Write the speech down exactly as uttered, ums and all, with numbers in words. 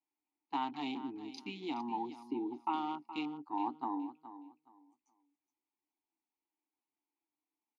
但係唔知有冇小巴經嗰度